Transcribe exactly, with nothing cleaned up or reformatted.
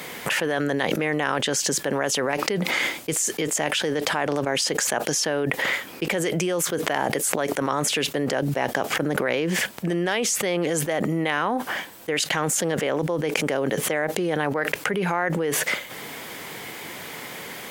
for them, The Nightmare Now Just Has Been Resurrected. It's it's actually the title of our sixth episode because it deals with that. It's like the monster's been dug back up from the grave. The nice thing is that now there's counseling available. They can go into therapy, and I worked pretty hard with